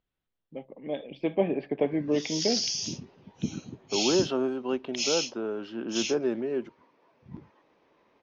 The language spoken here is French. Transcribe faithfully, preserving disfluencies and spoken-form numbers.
D'accord. Mais je sais pas, est-ce que t'as vu Breaking Bad? Oui, j'avais vu Breaking Bad, euh, j'ai j'ai bien aimé.